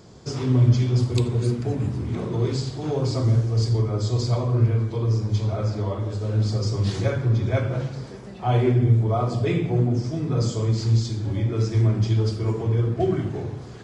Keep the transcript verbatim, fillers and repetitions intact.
E mantidas pelo poder público. E o dois, o orçamento da Seguridade Social, abrangendo todas as entidades e órgãos da administração direta e indireta a ele vinculados, bem como fundações instituídas e mantidas pelo poder público.